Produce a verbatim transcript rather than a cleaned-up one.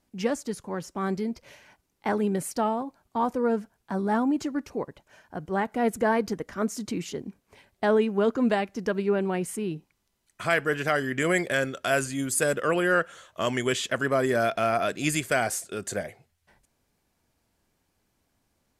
Justice correspondent Elie Mystal, author of Allow Me to Retort, A Black Guy's Guide to the Constitution. Elie, welcome back to W N Y C. Hi, Bridget. How are you doing? And as you said earlier, um, we wish everybody a, a, an easy fast uh, today.